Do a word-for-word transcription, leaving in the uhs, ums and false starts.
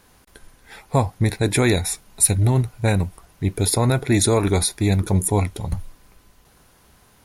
Ho, mi tre ĝojas; sed nun, venu; mi persone prizorgos vian komforton.